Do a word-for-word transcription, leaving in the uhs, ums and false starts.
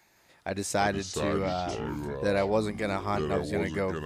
I decided, I decided to, uh, to uh, that I wasn't going to hunt. I was going to go